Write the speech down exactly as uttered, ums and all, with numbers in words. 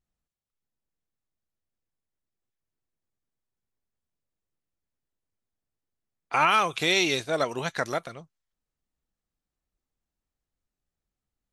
Ah, ok, esa es la Bruja Escarlata, ¿no?